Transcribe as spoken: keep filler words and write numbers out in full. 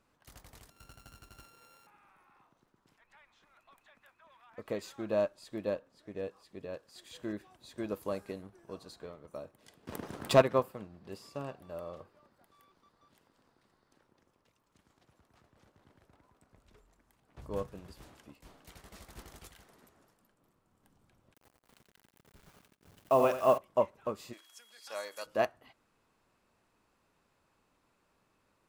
Okay, screw that, screw that, screw that, screw that, screw, screw the flanking. We'll just go and revive. Try to go from this side? No. Go up and just be... Oh wait, oh, oh, oh shoot. Sorry about that.